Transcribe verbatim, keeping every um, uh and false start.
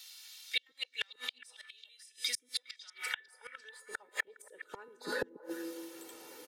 Wie lange glauben die Israelis, diesen Zustand eines ungelösten Konflikts ertragen zu können?